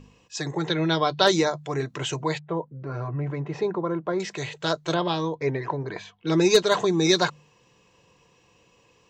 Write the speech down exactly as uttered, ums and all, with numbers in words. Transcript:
se encuentra en una batalla por el presupuesto de dos mil veinticinco para el país que está trabado en el Congreso. La medida trajo inmediatas